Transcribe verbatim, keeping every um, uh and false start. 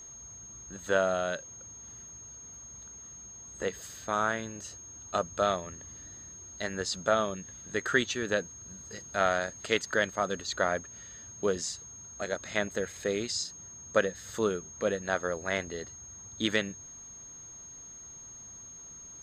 the they find a bone, and this bone, the creature that uh, Kate's grandfather described was like a panther face, but it flew, but it never landed. Even